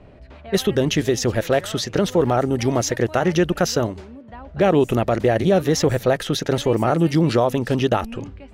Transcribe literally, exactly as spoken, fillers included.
Estudante vê seu reflexo se transformar no de uma secretária de educação. Garoto na barbearia vê seu reflexo se transformar no de um jovem candidato.